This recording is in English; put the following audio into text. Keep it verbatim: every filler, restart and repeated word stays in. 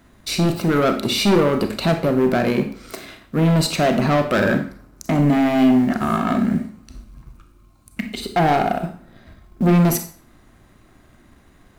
She threw up the shield to protect everybody. Remus tried to help her, and then um, uh, Remus